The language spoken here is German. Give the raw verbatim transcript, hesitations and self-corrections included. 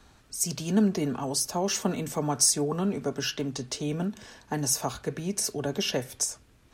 Sie dienen dem Austausch von Informationen über bestimmte Themen eines Fachgebiets oder Geschäfts.